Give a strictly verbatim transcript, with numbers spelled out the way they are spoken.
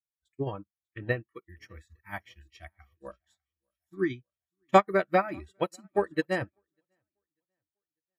one, and then put your choice into action and check how it works. Three, talk about values. What's important to them?